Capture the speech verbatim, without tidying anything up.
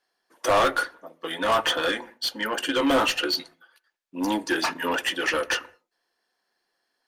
Tak, albo inaczej, z miłości do mężczyzn, nigdy z miłości do rzeczy.